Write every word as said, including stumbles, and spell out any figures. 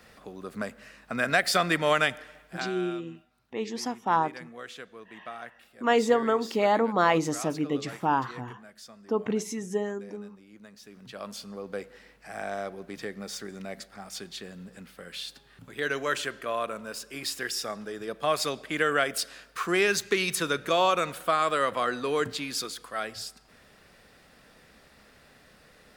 hold of me. And then next Sunday morning, de beijo safado. Mas eu não quero mais essa vida de farra. Tô precisando. Stephen Johnson will be uh, will be taking us through the next passage in in First. We're here to worship God on this Easter Sunday. The Apostle Peter writes, "Praise be to the God and Father of our Lord Jesus Christ.